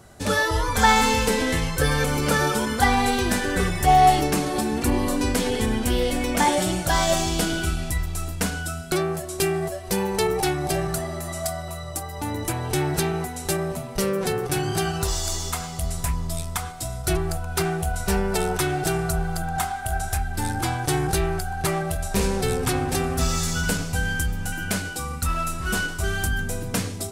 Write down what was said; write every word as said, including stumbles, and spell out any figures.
Bướm bay, bướm bướm bay, búp bê buồn buồn thuyền thuyền bay bay.